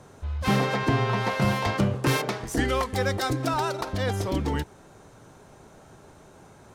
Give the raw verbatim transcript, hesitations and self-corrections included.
Si no quiere cantar, eso no